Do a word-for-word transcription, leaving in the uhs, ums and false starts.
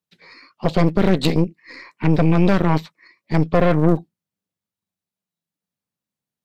of Emperor Jing and the Mandar of Emperor Wu.